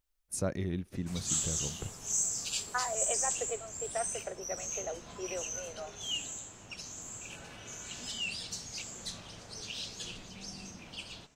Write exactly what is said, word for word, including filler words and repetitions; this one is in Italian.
e il film si interrompe. Ah, esatto, che non si sa se praticamente la uccide o meno.